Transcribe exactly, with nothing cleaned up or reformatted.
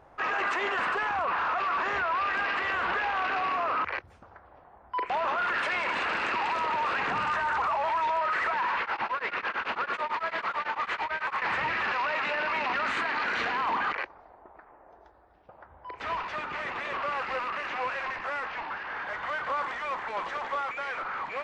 nineteen is down! I'm up here! one nineteen is down! Over! All one hundred teams! Two Bravos in contact with Overlord Track! Ready! Retro Blade, Bravo Square will continue to delay the enemy in your sectors. Out! two two K, be advised we have a visual enemy parachute at Grid Papa Uniform two five niner.